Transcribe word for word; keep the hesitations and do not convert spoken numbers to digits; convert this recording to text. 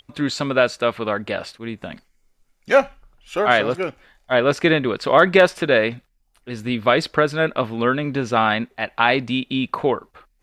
through some of that stuff with our guest. What do you think? Yeah, sure. All right, sounds good. All right, let's get into it. So our guest today is the Vice President of Learning Design at I D E Corp.